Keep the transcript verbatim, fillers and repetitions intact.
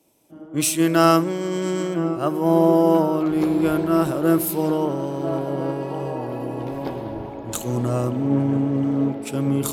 میشینم حوالی نهر فرات، میخونم که میخونم